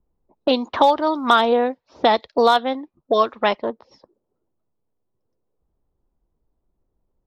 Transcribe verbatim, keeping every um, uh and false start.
In total, Meyer set eleven world records.